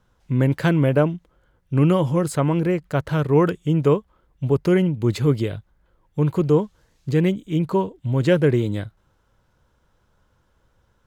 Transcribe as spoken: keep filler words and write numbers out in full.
ᱢᱮᱱᱠᱷᱟᱱ ᱢᱮᱰᱟᱢ, ᱱᱩᱱᱟᱹᱜ ᱦᱚᱲ ᱥᱟᱢᱟᱝ ᱨᱮ ᱠᱟᱛᱷᱟ ᱨᱚᱲ ᱤᱧ ᱫᱚ ᱵᱚᱛᱚᱨᱤᱧ ᱵᱩᱡᱷᱟᱹᱣ ᱜᱮᱭᱟ ᱾ ᱩᱝᱠᱩ ᱫᱚ ᱡᱟᱹᱱᱤᱡ ᱤᱧ ᱠᱚ ᱢᱚᱡᱟ ᱫᱟᱲᱮᱭᱟᱹᱧᱟ ᱾